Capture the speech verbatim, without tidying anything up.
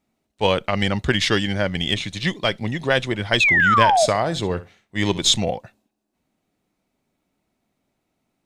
But I mean, I'm pretty sure you didn't have any issues. Did you, like, when you graduated high school, were you that size or were you a little bit smaller?